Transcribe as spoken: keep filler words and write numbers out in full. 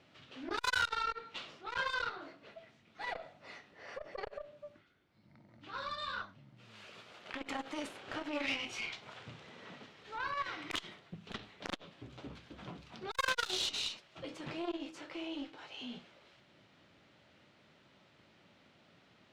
I got this. Cover your head. Mom! Mom! Shh. It's okay. It's okay, buddy.